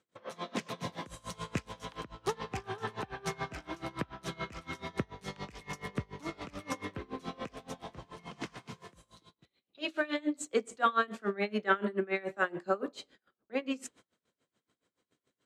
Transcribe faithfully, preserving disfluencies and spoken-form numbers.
Hey friends, it's Dawn from Randy Dawn and a Marathon Coach. Randy's